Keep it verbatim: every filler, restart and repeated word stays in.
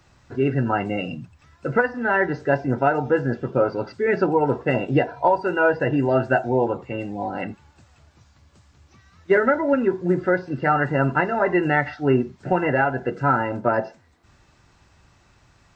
gave him my name. The President and I are discussing a vital business proposal. Experience a world of pain. Yeah, also notice that he loves that world of pain line. Yeah, remember when you, we first encountered him? I know I didn't actually point it out at the time, but